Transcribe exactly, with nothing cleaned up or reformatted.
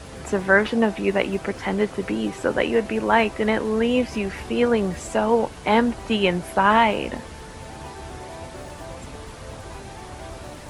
It's a version of you that you pretended to be so that you would be liked, and it leaves you feeling so empty inside.